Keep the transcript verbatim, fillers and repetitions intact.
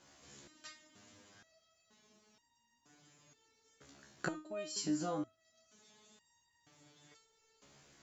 Какой сезон?